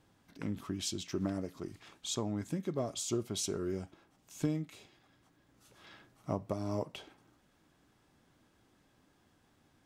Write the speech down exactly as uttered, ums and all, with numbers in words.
increases dramatically. So when we think about surface area, think about